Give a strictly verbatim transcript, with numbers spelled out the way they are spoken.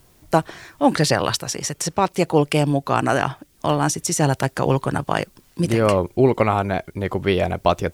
Mutta onko se sellaista siis, että se patja kulkee mukana ja ollaan sitten sisällä taikka ulkona vai mitenkä? Joo, ulkonahan ne niinku vie ne patjat